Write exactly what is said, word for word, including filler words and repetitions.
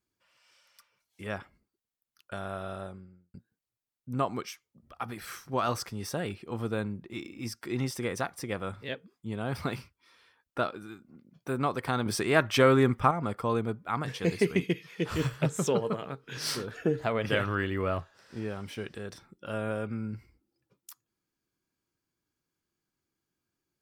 Yeah. Um, not much. I mean, what else can you say other than he's he needs to get his act together? Yep. You know, like that. They're not the kind of mistake. He had Jolyon Palmer call him an amateur this week. I saw that. So, that went down yeah. really well. Yeah, I'm sure it did. Um,